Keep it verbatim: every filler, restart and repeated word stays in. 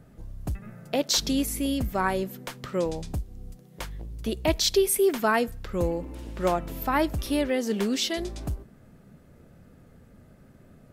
H T C Vive Pro. The H T C Vive Pro brought five K resolution,